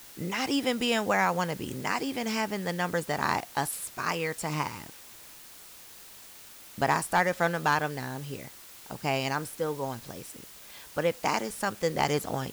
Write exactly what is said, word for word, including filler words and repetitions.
not even being where I want to be, not even having the numbers that I aspire to have. But I started from the bottom, now I'm here, okay? And I'm still going places. But if that is something that is on